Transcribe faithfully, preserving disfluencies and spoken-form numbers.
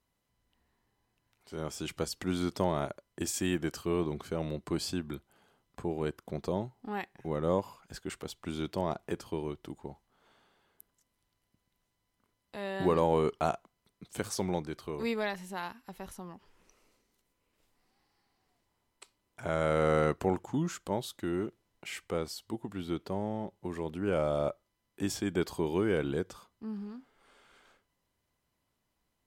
C'est-à-dire, si je passe plus de temps à essayer d'être heureux, donc faire mon possible pour être content, ouais. Ou alors, est-ce que je passe plus de temps à être heureux tout court ? euh... Ou alors euh, à faire semblant d'être heureux ? Oui, voilà, c'est ça, à faire semblant. Euh, pour le coup, je pense que je passe beaucoup plus de temps aujourd'hui à essayer d'être heureux et à l'être. Mm-hmm.